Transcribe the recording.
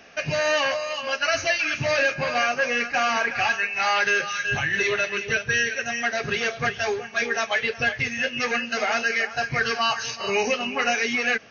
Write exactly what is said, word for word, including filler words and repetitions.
മദ്രസയിൽ പോയപ്പോ വാത് കേൾക്കാൻ കാഞ്ഞങ്ങാട് പള്ളിയുടെ മുറ്റത്തേക്ക് നമ്മുടെ പ്രിയപ്പെട്ട ഉമ്മയുടെ മടിത്തട്ടിൽ ഇരുന്നു കൊണ്ട് വാത് കേട്ടപ്പെടുമാ റൂഹ് നമ്മുടെ കയ്യിൽ